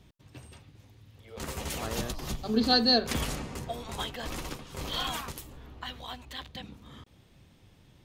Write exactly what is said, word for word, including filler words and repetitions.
Somebody slide there. Oh my god. I one tapped them.